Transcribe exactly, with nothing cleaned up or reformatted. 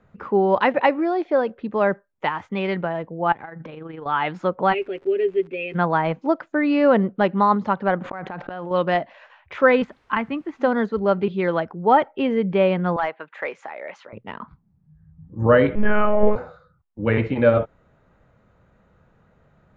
cool. I I really feel like people are fascinated by like what our daily lives look like. Like what does a day in the life look for you? And like Mom's talked about it before, I've talked about it a little bit. Trace, I think the stoners would love to hear like what is a day in the life of Trace Cyrus right now? Right now, waking up